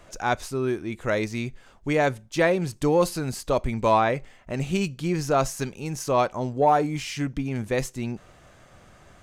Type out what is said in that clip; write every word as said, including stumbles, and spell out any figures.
It's absolutely crazy. We have James Dawson stopping by, and he gives us some insight on why you should be investing